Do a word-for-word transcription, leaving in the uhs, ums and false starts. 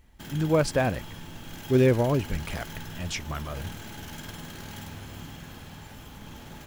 "In the west attic, where they have always been kept," answered my mother.